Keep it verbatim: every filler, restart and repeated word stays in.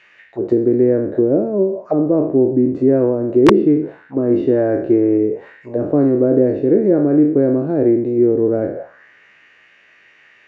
kutembelea mke wao ambapo binti yao angeishi maisha yake. Inafanywa baada ya sherehe ya malipo ya mahari, ndiyo ruraya.